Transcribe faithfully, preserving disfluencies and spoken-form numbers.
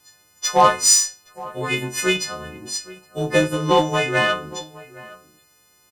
Twice, or even three times, or go the long way round.